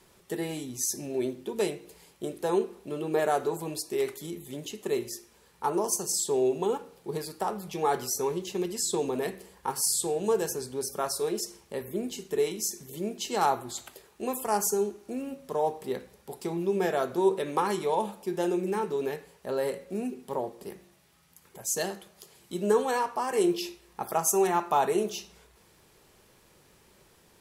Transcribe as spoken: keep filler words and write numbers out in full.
três. Muito bem. Então, no numerador, vamos ter aqui vinte e três. A nossa soma, o resultado de uma adição, a gente chama de soma, né? A soma dessas duas frações é vinte e três vinte-avos. Uma fração imprópria, porque o numerador é maior que o denominador, né? Ela é imprópria, tá certo? E não é aparente. A fração é aparente